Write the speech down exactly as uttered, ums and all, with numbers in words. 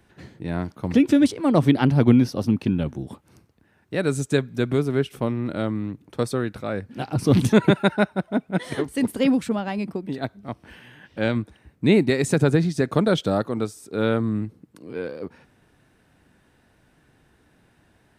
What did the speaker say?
Ja, komm. Klingt für mich immer noch wie ein Antagonist aus einem Kinderbuch. Ja, das ist der, der Bösewicht von ähm, Toy Story drei. Achso. Hast du ins Drehbuch schon mal reingeguckt? Ja, genau. Ähm, nee, der ist ja tatsächlich sehr konterstark und das ähm, äh,